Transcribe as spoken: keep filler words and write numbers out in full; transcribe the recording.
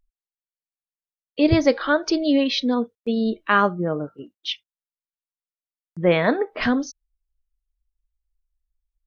It is a continuation of the alveolar ridge. Then comes